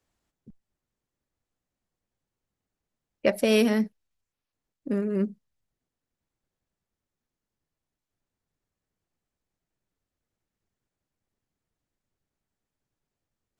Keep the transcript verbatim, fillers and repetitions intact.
Cà phê ha. Ừ.